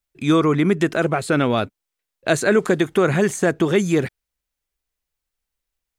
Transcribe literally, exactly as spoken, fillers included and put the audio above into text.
يورو لمدة أربع سنوات. أسألك دكتور، هل ستغير